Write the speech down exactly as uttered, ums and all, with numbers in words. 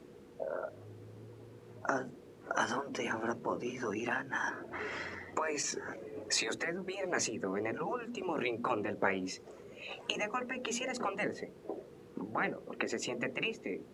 ¿A, a dónde habrá podido ir Ana? Pues, si usted hubiera nacido en el último rincón del país y de golpe quisiera esconderse, bueno, porque se siente triste